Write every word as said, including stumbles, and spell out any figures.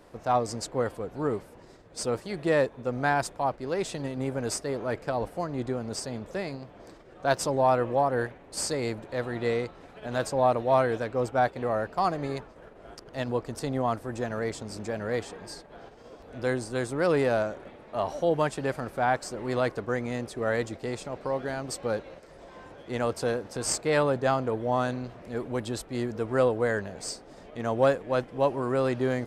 a thousand square foot roof. So if you get the mass population in even a state like California doing the same thing, that's a lot of water saved every day, and that's a lot of water that goes back into our economy and will continue on for generations and generations. There's, there's really a, a whole bunch of different facts that we like to bring into our educational programs, but you know, to, to scale it down to one, it would just be the real awareness. You know, what, what, what we're really doing